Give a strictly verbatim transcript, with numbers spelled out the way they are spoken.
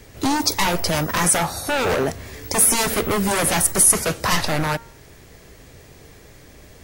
each item as a whole to see if it reveals a specific pattern or